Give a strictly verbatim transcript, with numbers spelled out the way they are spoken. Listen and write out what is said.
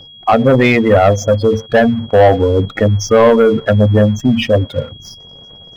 Other areas such as Ten Forward can serve as emergency shelters.